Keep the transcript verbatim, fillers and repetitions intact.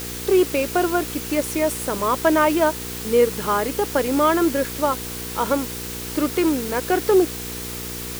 पेपर्वर्क् इत्यस्य समापनाय निर्धारितपरिमाणं दृष्ट्वा अहं त्रुटिं न कर्तुम्